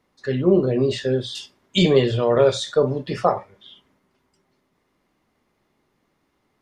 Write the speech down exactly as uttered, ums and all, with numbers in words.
Que llonganisses i més hores que botifarres.